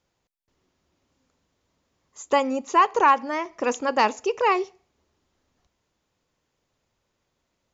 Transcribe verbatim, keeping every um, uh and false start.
станица отрадная краснодарский край